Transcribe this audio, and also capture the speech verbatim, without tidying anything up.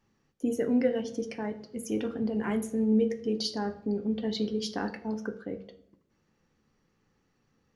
Diese Ungerechtigkeit ist jedoch in den einzelnen Mitgliedstaaten unterschiedlich stark ausgeprägt.